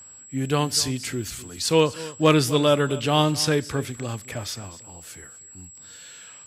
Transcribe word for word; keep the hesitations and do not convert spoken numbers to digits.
You don't see truthfully. So what does the letter to John say? Perfect love casts out all fear.